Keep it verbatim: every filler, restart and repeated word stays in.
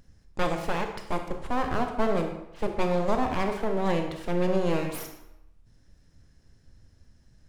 by the fact that the poor old woman had been a little out of her mind for many years.